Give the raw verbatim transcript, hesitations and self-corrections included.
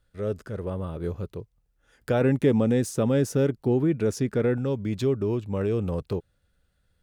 રદ કરવામાં આવ્યો હતો કારણ કે મને સમયસર કોવિડ રસીકરણનો બીજો ડોઝ મળ્યો નહોતો.